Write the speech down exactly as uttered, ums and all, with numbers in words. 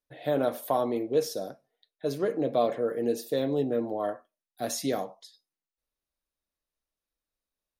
Hannafami Wissa has written about her in his family memoir "Asyaupt".